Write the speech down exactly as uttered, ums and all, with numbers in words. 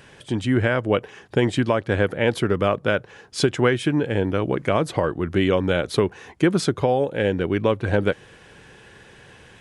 Questions you have, what things you'd like to have answered about that situation, and uh, what God's heart would be on that. So give us a call, and uh, we'd love to have that.